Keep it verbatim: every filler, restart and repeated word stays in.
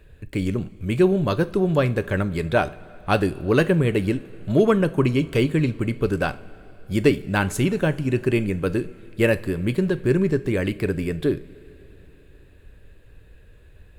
வாழ்க்கையிலும் மிகவும் மகத்துவம் வாய்ந்த கணம் என்றால் அது உலக மேடையில் மூவண்ணக் கொடியை கைகளில் பிடிப்பதுதான். இதை நான் செய்து காட்டியிருக்கிறேன் என்பது எனக்கு மிகுந்த பெருமிதத்தை அளிக்கிறது என்று